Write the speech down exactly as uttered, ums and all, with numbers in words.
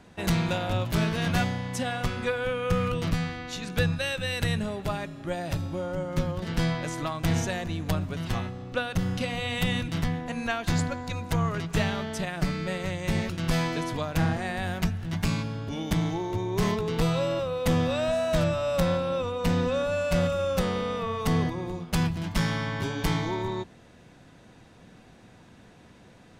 In love with an uptown girl. She's been living in her white bread world as long as anyone with hot blood can. And now she's looking for a downtown man. That's what I am. Ooh, oh, oh, oh, oh, oh.